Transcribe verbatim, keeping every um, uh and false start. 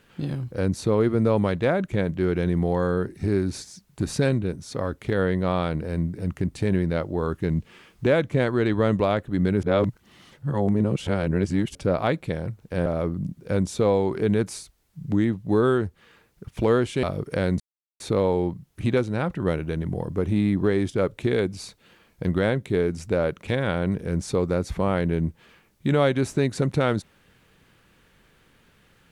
Yeah. And so even though my dad can't do it anymore, his descendants are carrying on and, and continuing that work. And Dad can't really run Blackaby Ministry. I can. Uh, and so, and it's, we we're flourishing. Uh, and so he doesn't have to run it anymore, but he raised up kids and grandkids that can. And so that's fine. And, you know, I just think sometimes